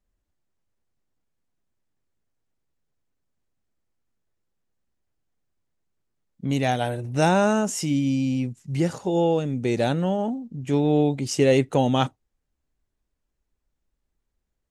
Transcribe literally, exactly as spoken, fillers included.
Mira, la verdad, si viajo en verano, yo quisiera ir como más